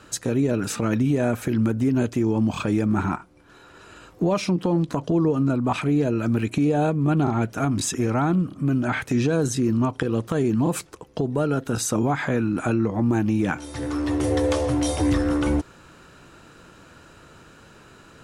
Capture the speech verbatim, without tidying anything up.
العسكرية الإسرائيلية في المدينة ومخيمها. واشنطن تقول أن البحرية الأمريكية منعت أمس إيران من احتجاز ناقلتي نفط قبالة السواحل العمانية.